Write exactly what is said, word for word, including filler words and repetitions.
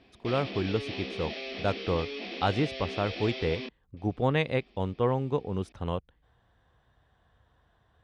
scholar শল্য চিকিৎসক doctor Aziz পাছাৰ সৈতে গোপনে এক অন্তৰংগ অনুষ্ঠানত